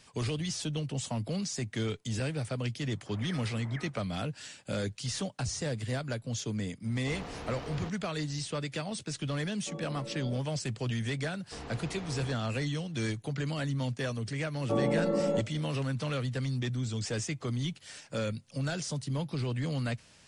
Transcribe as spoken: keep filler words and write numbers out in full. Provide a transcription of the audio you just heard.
Aujourd'hui, ce dont on se rend compte, c'est qu'ils arrivent à fabriquer des produits, moi j'en ai goûté pas mal, euh, qui sont assez agréables à consommer. Mais, alors on peut plus parler des histoires des carences, parce que dans les mêmes supermarchés où on vend ces produits véganes, à côté vous avez un rayon de compléments alimentaires. Donc les gars mangent vegan, et puis ils mangent en même temps leur vitamine B douze, donc c'est assez comique. Euh, on a le sentiment qu'aujourd'hui on a